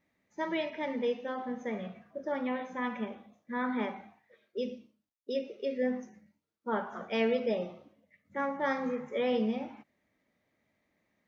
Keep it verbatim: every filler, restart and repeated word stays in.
Some Korean candidates often say, "Put on your sun hat." It, it isn't hot every day. Sometimes it's rainy.